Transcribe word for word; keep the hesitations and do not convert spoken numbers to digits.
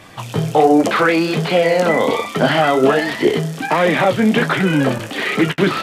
Oh, pray tell, how was it? I haven't a clue. It was